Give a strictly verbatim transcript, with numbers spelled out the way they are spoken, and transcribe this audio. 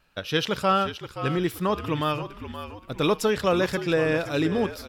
שיש לך למי לפנות, כלומר, אתה לא צריך ללכת לאלימות